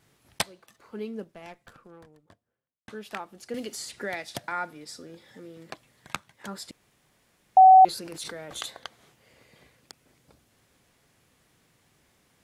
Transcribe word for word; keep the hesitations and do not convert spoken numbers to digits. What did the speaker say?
like, putting the back chrome. First off, it's gonna get scratched, obviously. I mean, how stupid obviously get scratched.